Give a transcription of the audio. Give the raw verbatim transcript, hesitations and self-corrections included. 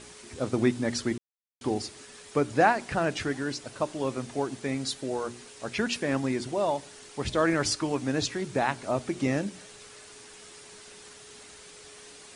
of the week next week schools. But that kind of triggers a couple of important things for our church family as well. We're starting our School of Ministry back up again.